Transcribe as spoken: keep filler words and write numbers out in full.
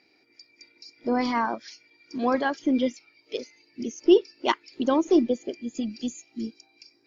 Do I have more ducks than just bis Bisbee? Yeah, we don't say biscuit, we say Bisbee.